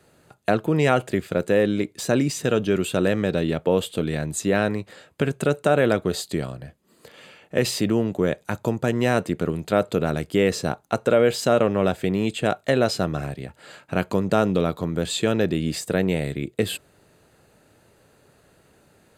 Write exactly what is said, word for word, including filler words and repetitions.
Alcuni altri fratelli salissero a Gerusalemme dagli apostoli e anziani per trattare la questione. Essi dunque, accompagnati per un tratto dalla Chiesa, attraversarono la Fenicia e la Samaria, raccontando la conversione degli stranieri e